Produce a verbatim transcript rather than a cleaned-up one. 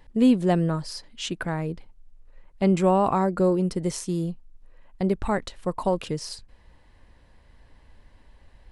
"Leave Lemnos," she cried, "and draw Argo into the sea, and depart for Colchis."